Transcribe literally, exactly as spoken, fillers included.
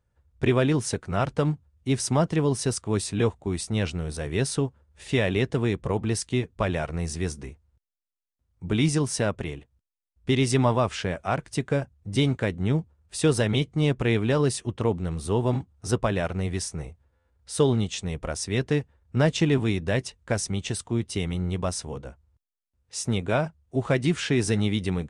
привалился к нартам и всматривался сквозь легкую снежную завесу в фиолетовые проблески полярной звезды. Близился апрель. Перезимовавшая Арктика день ко дню все заметнее проявлялась утробным зовом заполярной весны. Солнечные просветы начали выедать космическую темень небосвода. Снега, уходившие за невидимый